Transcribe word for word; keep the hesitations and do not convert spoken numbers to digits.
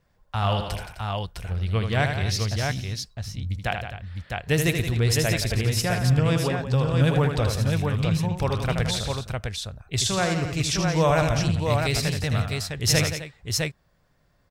a otra, a otra. Lo digo ya que es ya que es así vital, vital. Desde que tuve esta experiencia no he vuelto, no he vuelto a hacer, no he vuelto a hacer por otra persona, por otra persona. Eso es lo que es chungo ahora para mí, que es el tema, que es esa